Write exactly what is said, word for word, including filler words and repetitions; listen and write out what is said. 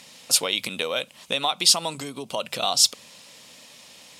That's where you can do it. There might be some on Google Podcasts.